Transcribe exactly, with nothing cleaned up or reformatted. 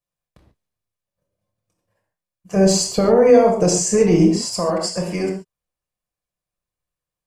The story of the city starts a few